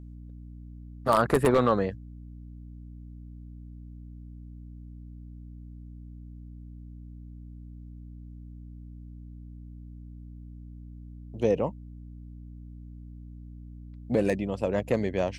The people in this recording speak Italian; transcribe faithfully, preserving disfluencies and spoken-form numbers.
No, anche secondo me. Vero? Bella i dinosauri, anche a me piace.